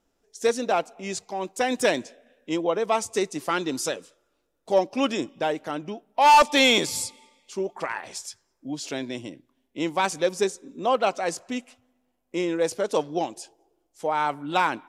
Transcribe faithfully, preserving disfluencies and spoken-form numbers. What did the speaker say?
stating that he is contented in whatever state he found himself, concluding that he can do all things through Christ who strengthens him. In verse eleven it says, not that I speak in respect of want, for I have learned